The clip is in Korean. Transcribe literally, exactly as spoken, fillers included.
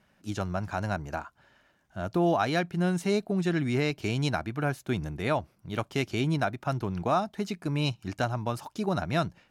이전만 가능합니다. 또 아이알피는 세액공제를 위해 개인이 납입을 할 수도 있는데요. 이렇게 개인이 납입한 돈과 퇴직금이 일단 한번 섞이고 나면